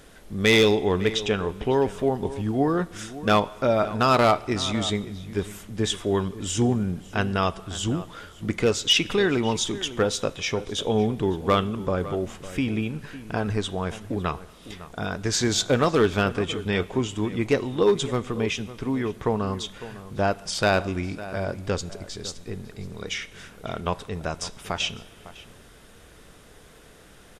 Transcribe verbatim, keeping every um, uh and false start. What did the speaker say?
male or mixed general plural form of your. Now uh, Nara is using the, this form zun and not zu, because she clearly wants to express that the shop is owned or run by both Filin and his wife Una. Uh, this is another advantage of Nea Kuzdu. You get loads of information through your pronouns that sadly uh, doesn't exist in English, uh, not in that fashion.